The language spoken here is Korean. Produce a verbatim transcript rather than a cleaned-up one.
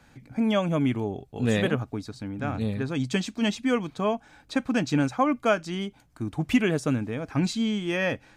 횡령 혐의로 네. 수배를 받고 있었습니다. 네. 그래서 이천십구 년 십이월부터 체포된 지난 사월까지 그 도피를 했었는데요. 당시에